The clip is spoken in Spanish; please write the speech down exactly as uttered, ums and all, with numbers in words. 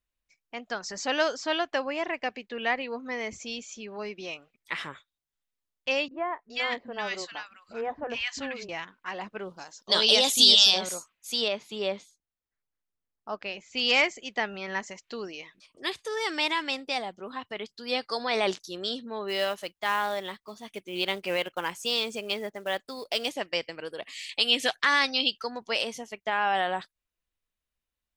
Entonces, solo, solo te voy a recapitular y vos me decís si voy bien. Ajá. Ella no Ella es una no es una bruja. bruja. Ella solo Ella solo estudia. estudia a las brujas. No, O ella ella sí sí es una es. bruja. Sí es, sí es. Ok, sí es y también las estudia. No estudia meramente a las brujas, pero estudia cómo el alquimismo vio afectado en las cosas que tuvieran que ver con la ciencia, en esa temperatura, en esa ve, temperatura, en esos años y cómo pues eso afectaba a las